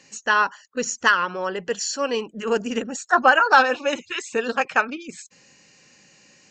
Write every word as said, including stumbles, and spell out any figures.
questa, quest'amo, le persone, devo dire questa parola per vedere se la capisco.